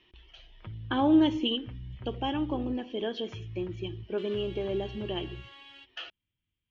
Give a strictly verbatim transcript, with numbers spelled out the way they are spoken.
Aun así, toparon con una feroz resistencia, proveniente de las murallas.